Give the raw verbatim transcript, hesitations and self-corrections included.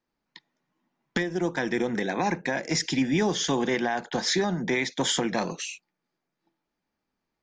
Pedro Calderón de la Barca escribió sobre la actuación de estos soldados.